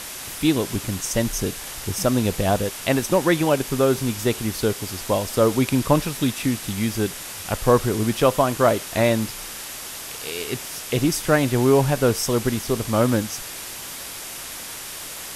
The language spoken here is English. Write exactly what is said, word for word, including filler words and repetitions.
feel it, we can sense it. There's something about it, and it's not regulated for those in executive circles as well, so we can consciously choose to use it appropriately, which I find great. And it's it is strange, and we all have those celebrity sort of moments